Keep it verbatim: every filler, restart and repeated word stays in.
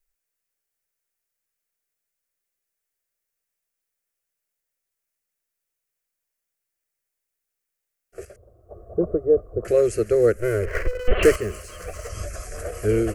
Who forgets to close the door at night? Chickens. Who